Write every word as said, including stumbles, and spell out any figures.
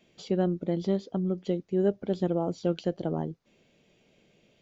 d'empreses amb l'objectiu de preservar els llocs de treball.